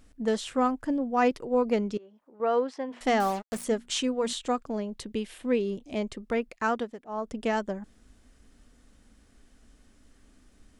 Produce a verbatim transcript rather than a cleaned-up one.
The shrunken white organdy rose and fell as if she were struggling to be free and to break out of it altogether.